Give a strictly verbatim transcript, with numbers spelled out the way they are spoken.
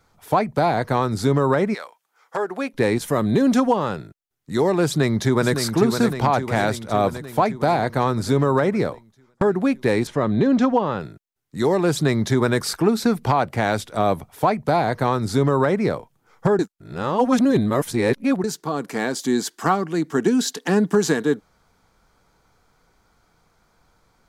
Fight Back on Zoomer Radio. Heard weekdays from noon to one. You're listening to an listening exclusive to an, podcast to an, of Fight Back on Zoomer Radio. Heard weekdays from noon to one. You're listening to an exclusive podcast of Fight Back on Zoomer Radio. Heard it now was new in Murphy. This podcast is proudly produced and presented